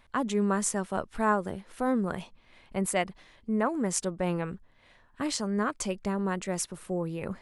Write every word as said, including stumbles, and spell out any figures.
I drew myself up proudly, firmly, and said, "No, Mister Bingham, I shall not take down my dress before you.